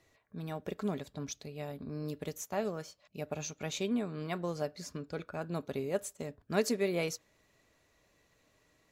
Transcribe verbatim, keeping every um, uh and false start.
Меня упрекнули в том, что я не представилась. Я прошу прощения, у меня было записано только одно приветствие. Но теперь я...